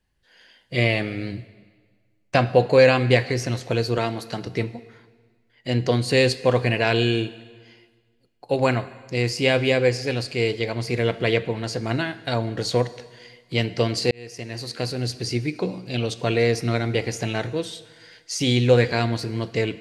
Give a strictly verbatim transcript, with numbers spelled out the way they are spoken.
Em, Tampoco eran viajes en los cuales durábamos tanto tiempo. Entonces, por lo general, o bueno, eh, sí había veces en los que llegamos a ir a la playa por una semana a un resort. Y entonces, en esos casos en específico, en los cuales no eran viajes tan largos, sí lo dejábamos en un hotel